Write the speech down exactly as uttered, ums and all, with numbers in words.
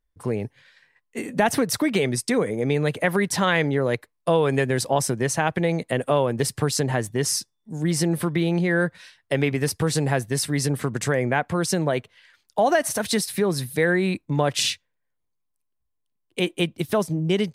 clean. That's what Squid Game is doing. I mean, like every time you're like, oh, and then there's also this happening, and oh, and this person has this reason for being here, and maybe this person has this reason for betraying that person. Like all that stuff just feels very much, it it, it feels knitted